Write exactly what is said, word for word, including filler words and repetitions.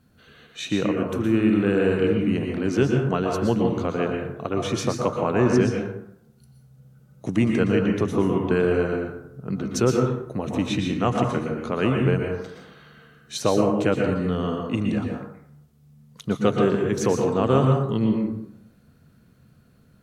și aventurile limbii engleze, mai ales modul în care a reușit să acapareze cuvinte noi din tot felul de, de țări, cum ar fi și din Africa, din Caraibe, sau chiar din uh, India. E o carte extraordinară. În